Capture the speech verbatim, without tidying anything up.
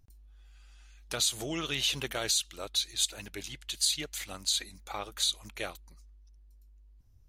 Das Wohlriechende Geißblatt ist eine beliebte Zierpflanze in Parks und Gärten.